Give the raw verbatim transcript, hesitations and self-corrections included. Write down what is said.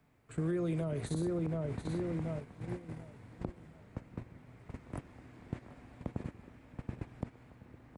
Really nice, really nice, really nice, really nice.